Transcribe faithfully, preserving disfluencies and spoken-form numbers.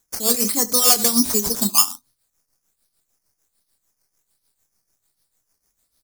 手里太多的东西是什么？